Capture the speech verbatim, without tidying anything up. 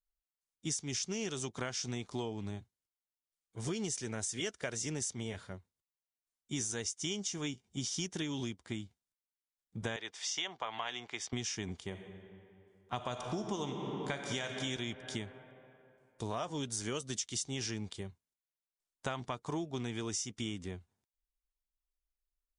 И смешные разукрашенные клоуны вынесли на свет корзины смеха и с застенчивой и хитрой улыбкой дарят всем по маленькой смешинке. А под куполом, как яркие рыбки, плавают звездочки-снежинки. Там по кругу на велосипеде